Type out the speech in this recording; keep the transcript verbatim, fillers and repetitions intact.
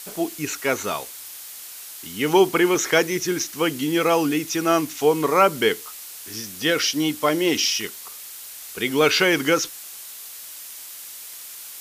и сказал: «Его превосходительство генерал-лейтенант фон Раббек, здешний помещик, приглашает госп...